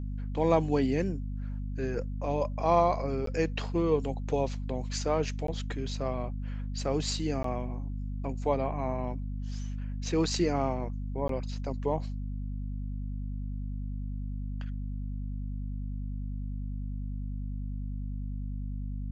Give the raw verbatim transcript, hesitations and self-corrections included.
dans la moyenne euh, à, à, euh, être euh, donc pauvre. Donc ça, je pense que ça, ça a aussi un, donc voilà, un- c'est aussi un, voilà, c'est un point.